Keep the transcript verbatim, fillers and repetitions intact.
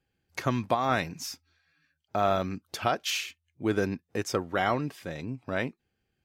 combines um, touch with an, it's a round thing, right?